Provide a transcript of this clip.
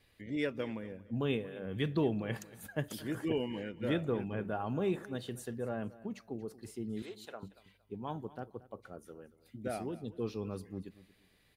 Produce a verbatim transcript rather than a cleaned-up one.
Ведомые. Мы, э, ведомые. Ведомые, да. Ведомые, да. А мы их, значит, собираем в кучку в воскресенье вечером и вам вот так вот показываем. Да. И сегодня тоже у нас будет